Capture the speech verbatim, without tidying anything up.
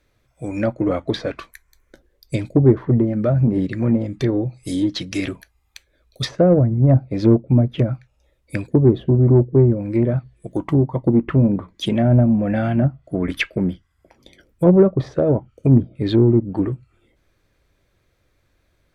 Olunaku lwakusatu enkuba efudemba ng'erimu n'empewo ey'ekigero. Ku ssaawa nnya ez'okumakya enkuba esuubirwa okweyongera okutuuka ku bitundu kinaana mu munaana ku buli kikumi. Wabula ku ssaawa kkumi ez'olweggulo